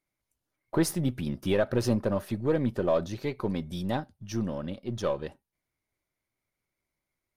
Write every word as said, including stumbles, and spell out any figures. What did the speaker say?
Questi dipinti rappresentano figure mitologiche come Dina, Giunone e Giove.